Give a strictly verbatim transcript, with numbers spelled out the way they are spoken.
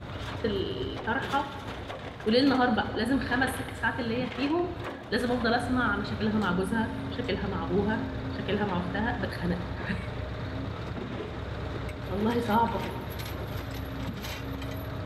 في الطرحه، وليل نهار بقى لازم خمس ست ساعات اللي هي فيهم لازم افضل اسمع مشاكلها مع جوزها، مشاكلها مع ابوها، مشاكلها مع اختها، بتخنق. والله صعبه.